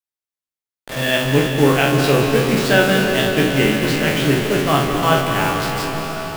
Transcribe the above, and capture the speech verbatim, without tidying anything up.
And look for episode fifty-seven and fifty-eight. Just actually click on podcasts